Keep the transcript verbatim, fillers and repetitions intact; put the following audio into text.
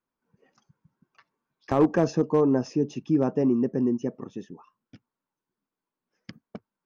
Kaukasoko nazio txiki baten independentzia prozesua.